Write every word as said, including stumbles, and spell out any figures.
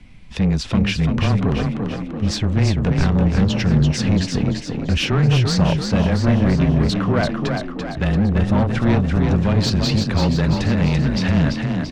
Everything is functioning properly. He surveyed the panel of instruments hastily, assuring himself that every reading was correct. Then, with all three of the devices he called antennae in his hand,